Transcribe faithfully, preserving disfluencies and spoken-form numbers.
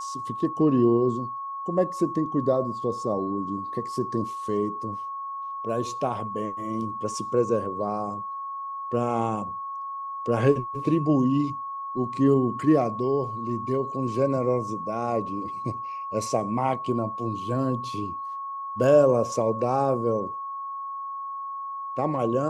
Fiquei curioso. Como é que você tem cuidado de sua saúde? O que é que você tem feito para estar bem, para se preservar, para para retribuir o que o Criador lhe deu com generosidade, essa máquina pujante, bela, saudável? Tá malhando?